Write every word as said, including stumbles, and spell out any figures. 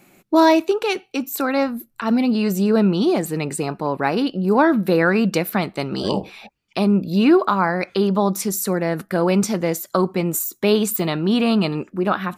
Well, I think it it's sort of, I'm going to use you and me as an example, right? You're very different than me. Oh. And you are able to sort of go into this open space in a meeting, and we don't have